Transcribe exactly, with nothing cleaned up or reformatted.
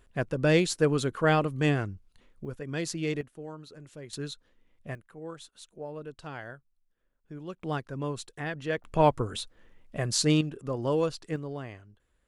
At the base there was a crowd of men, with emaciated forms and faces, and coarse, squalid attire, who looked like the most abject paupers, and seemed the lowest in the land.